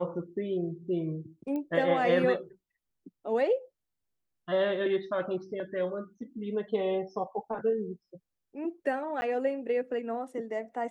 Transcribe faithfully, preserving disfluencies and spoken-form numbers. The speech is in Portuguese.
Nossa, sim, sim. É, Então é, aí é eu. Oi? É, eu ia te falar que a gente tem até uma disciplina que é só focada nisso. Então, aí eu lembrei, eu falei, nossa, ele deve estar